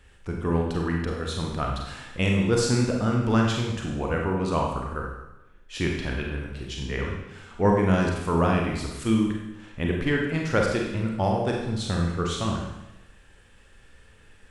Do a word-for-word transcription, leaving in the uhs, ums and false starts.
the girl to read to her sometimes, and listened unblenching to whatever was offered her. She attended in the kitchen daily, organized varieties of food, and appeared interested in all that concerned her son.